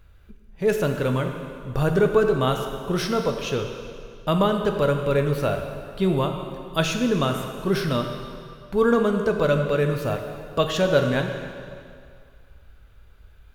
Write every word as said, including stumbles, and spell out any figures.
हे संक्रमण भाद्रपद मास कृष्ण पक्ष अमांत परंपरेनुसार किंवा अश्विन मास कृष्ण पूर्णमंत परंपरेनुसार पक्षादरम्यान